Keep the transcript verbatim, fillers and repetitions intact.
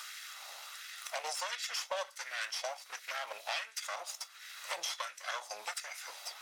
Eine solche Sportgemeinschaft mit Namen Eintracht entstand auch in Bitterfeld.